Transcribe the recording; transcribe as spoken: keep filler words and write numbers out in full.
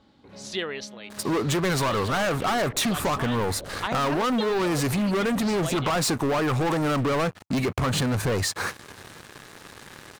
Seriously. Japan has a lot of rules. I have I have two fucking rules. Uh, one rule is if you run into me with your bicycle while you're holding an umbrella, you get punched in the face.